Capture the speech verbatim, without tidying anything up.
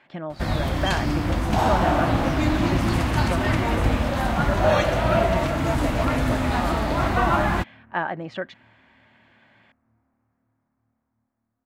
can also drag back because you still have uh, and they start to